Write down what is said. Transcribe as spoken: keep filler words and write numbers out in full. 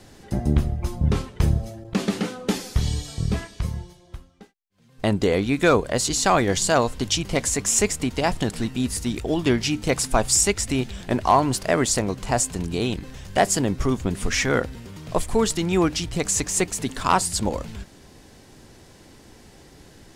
And there you go, as you saw yourself, the G T X six sixty definitely beats the older G T X five sixty in almost every single test in game. That's an improvement for sure. Of course, the newer G T X six sixty costs more,